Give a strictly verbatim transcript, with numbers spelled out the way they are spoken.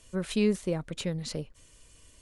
refused the opportunity.